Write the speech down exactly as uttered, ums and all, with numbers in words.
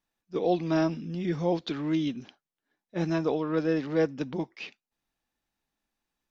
The old man knew how to read, and had already read the book.